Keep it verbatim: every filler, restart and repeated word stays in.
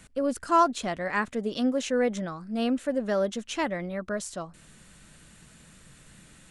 It was called Cheddar after the English original, named for the village of Cheddar near Bristol.